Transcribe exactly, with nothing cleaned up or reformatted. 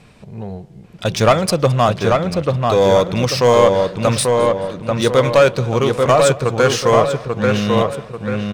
Ну, а чи реально це догнати? Чи реально це догнати? То, тому що, тому що там, я пам'ятаю, ти говорив фразу про те, що